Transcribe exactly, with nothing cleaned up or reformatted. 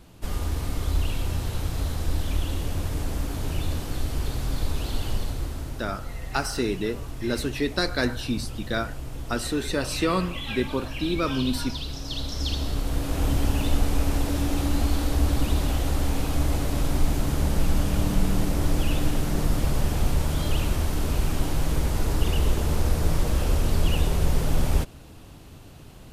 Ha sede la società calcistica Asociación Deportiva Municipal.